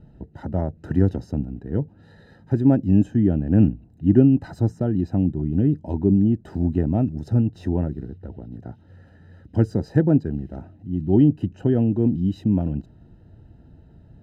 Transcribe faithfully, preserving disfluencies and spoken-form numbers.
받아들여졌었는데요. 하지만 인수위원회는 칠십오 살 이상 노인의 어금니 두 개만 우선 지원하기로 했다고 합니다. 벌써 세 번째입니다. 이 노인 기초연금 이십만 원